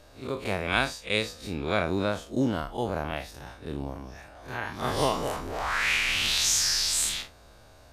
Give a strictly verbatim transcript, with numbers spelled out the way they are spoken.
y lo que además es, sin lugar a dudas, una obra maestra del humor moderno.